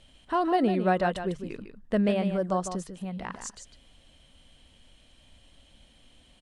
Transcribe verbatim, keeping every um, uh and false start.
How many ride out with you? The man who had lost his hand asked.